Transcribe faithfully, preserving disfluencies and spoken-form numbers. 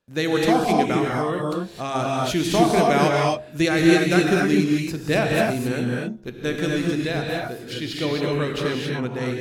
They were talking about her. Uh, she was talking about the idea that that could lead to death. Amen. That, that could lead to death. That she's going to approach him on a date.